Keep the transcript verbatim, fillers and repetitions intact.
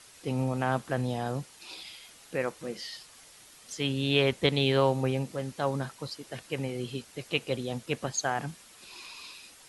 tengo nada planeado, pero pues sí he tenido muy en cuenta unas cositas que me dijiste que querían que pasaran.